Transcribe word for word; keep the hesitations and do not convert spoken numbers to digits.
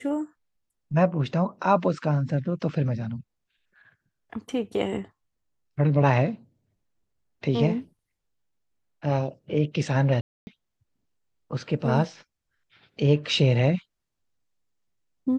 पूछो। मैं पूछता हूँ, आप उसका आंसर दो तो फिर मैं जानू। ठीक है। बड़ा बड़ा है। ठीक है। हम्म। अ, एक किसान रहता, उसके हम्म। पास एक शेर है,